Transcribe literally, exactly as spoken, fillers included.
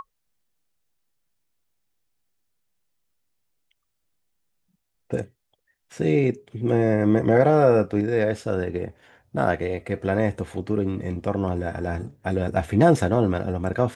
Te- Sí, me, me- me agrada tu idea esa de que, nada, que, que planees tu futuro en, en torno a la, a la, a la- la finanza, ¿no? Al mer- A los mercados